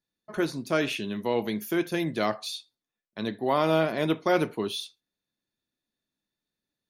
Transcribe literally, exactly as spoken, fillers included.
presentation involving thirteen ducks, an iguana and a platypus.